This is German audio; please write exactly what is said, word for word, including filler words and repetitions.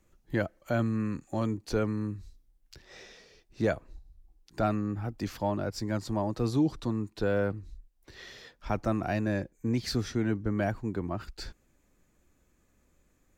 Ja, ähm, und ähm, ja, dann hat die Frauenärztin ganz normal untersucht und äh, hat dann eine nicht so schöne Bemerkung gemacht.